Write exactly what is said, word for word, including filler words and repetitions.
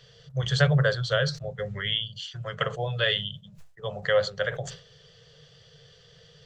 mucho esa conversación, ¿sabes? Como que muy, muy profunda y, y como que bastante reconfortante.